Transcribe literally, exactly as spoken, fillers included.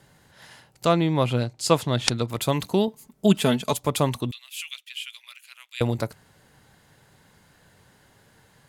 to on mi może cofnąć się do początku, uciąć od początku do na przykład pierwszego markera, bo ja mu tak